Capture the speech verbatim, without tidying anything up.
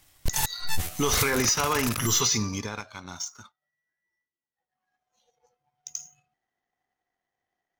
Los realizaba incluso sin mirar a canasta.